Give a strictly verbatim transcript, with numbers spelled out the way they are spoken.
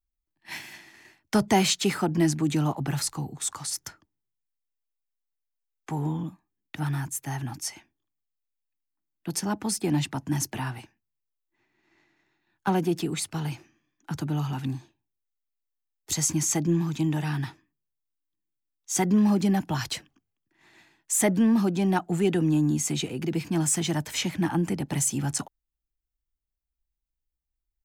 Totéž ticho dnes budilo obrovskou úzkost. Půl dvanácté v noci. Docela pozdě na špatné zprávy. Ale děti už spaly a to bylo hlavní. Přesně sedm hodin do rána. Sedm hodin na pláč. Sedm hodin na uvědomění si, že i kdybych měla sežrat všechna antidepresiva, co